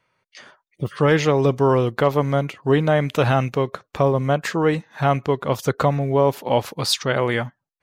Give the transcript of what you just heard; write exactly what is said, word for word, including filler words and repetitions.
The Fraser Liberal government renamed the handbook "Parliamentary Handbook of the Commonwealth of Australia".